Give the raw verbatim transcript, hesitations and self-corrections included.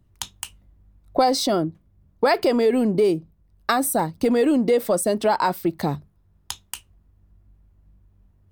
Question: Where Cameroon dey? Answer: Cameroon dey for Central Africa.